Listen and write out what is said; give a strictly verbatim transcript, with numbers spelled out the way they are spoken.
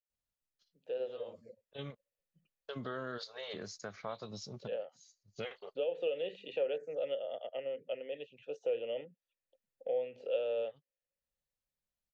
Der Ja. so, Tim, Tim Berners-Lee ist der Vater des ja. Internets. Sehr gut. Glaubst du oder nicht, ich habe letztens an, an, an einem ähnlichen Quiz teilgenommen und äh,